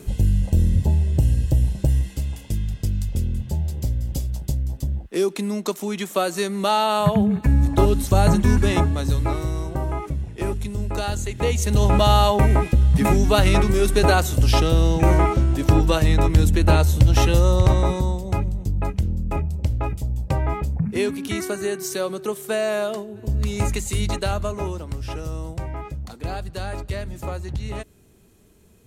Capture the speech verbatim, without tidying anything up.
Eu que nunca fui de fazer mal, todos fazem do bem, mas eu não. Eu que nunca aceitei ser normal, vivo varrendo meus pedaços no chão, vivo varrendo meus pedaços no chão. Eu que quis fazer do céu meu troféu e esqueci de dar valor ao meu chão. A gravidade quer me fazer de ré.